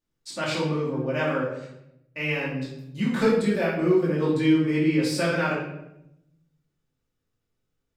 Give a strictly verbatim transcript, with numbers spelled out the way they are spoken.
special move or whatever, and you could do that move and it'll do maybe a seven out of